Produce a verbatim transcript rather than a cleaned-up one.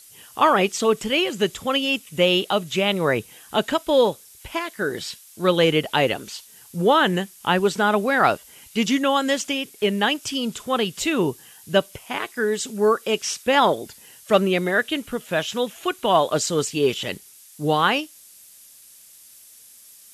All right, so today is the twenty-eighth day of January. A couple Packers-related items. One I was not aware of. Did you know on this date in nineteen twenty-two, the Packers were expelled from the American Professional Football Association? Why?